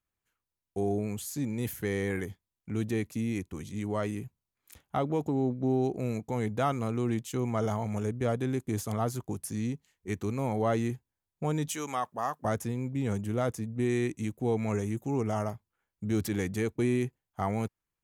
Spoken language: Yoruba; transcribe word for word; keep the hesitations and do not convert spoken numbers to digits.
òun sì nífẹ̀ẹ́ rẹ̀ ló jẹ́ kí ètò yìí wáyé. A gbọ́ pé gbogbo nǹkan ìdáná lórí Chioma làwọn mọ̀lẹ́bí Adeleke san lásìkò tí ètò náà wáyé. Wọ́n ní Chioma pàápàá ti ń gbìyànjú láti gbé ikú ọmọ rẹ̀ yìí kúrò lára, bí ó tilẹ̀ jẹ́ pé àwọn